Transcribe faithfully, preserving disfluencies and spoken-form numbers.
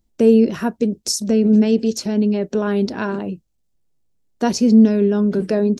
they have been, they may be turning a blind eye. That is no longer going